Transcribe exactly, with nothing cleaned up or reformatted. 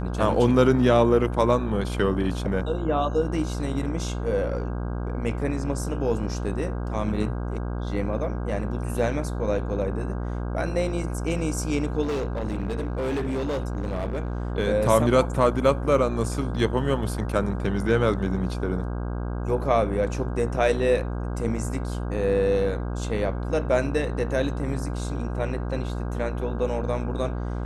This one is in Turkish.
Ha, onların yağları falan mı şey oluyor içine? Onların yağları da içine girmiş, e, mekanizmasını bozmuş dedi tamir edeceğim adam. Yani bu düzelmez kolay kolay dedi. Ben de en iyisi, en iyisi yeni kolu alayım dedim. Öyle bir yola atıldım abi. E, ee, tamirat, sen... tadilatlar nasıl, yapamıyor musun, kendin temizleyemez miydin içlerini? Yok abi ya, çok detaylı temizlik e, şey yaptılar. Ben de detaylı temizlik için internetten işte Trendyol'dan oradan buradan